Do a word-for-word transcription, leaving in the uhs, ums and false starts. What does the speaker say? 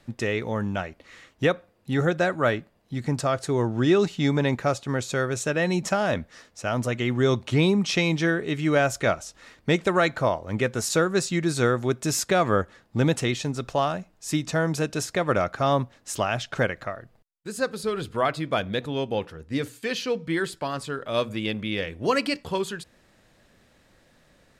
day or night. Yep, you heard that right. You can talk to a real human in customer service at any time. Sounds like a real game changer if you ask us. Make the right call and get the service you deserve with Discover. Limitations apply. See terms at discover.com slash credit card. This episode is brought to you by Michelob Ultra, the official beer sponsor of the N B A. Want to get closer to...